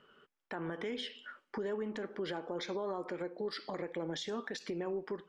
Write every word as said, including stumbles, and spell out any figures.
Tanmateix, podeu interposar qualsevol altre recurs o reclamació que estimeu oportú.